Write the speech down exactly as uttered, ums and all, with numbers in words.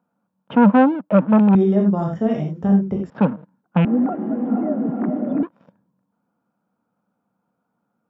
to whom Edmund William Barker and Tan Teck Soon. I will not